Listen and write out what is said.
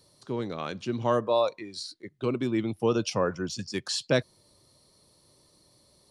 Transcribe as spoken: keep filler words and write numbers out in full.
going on. Jim Harbaugh is going to be leaving for the Chargers. It's expected